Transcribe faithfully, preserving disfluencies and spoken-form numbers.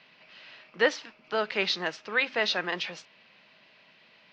This location has three fish I'm interested